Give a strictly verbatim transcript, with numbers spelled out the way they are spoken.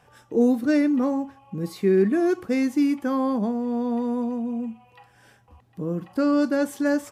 Oh vraiment, Monsieur le Président, por todas las